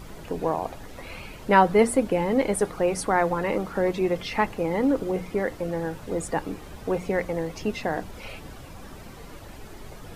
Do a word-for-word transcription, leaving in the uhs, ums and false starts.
the world. Now this again is a place where I want to encourage you to check in with your inner wisdom, with your inner teacher.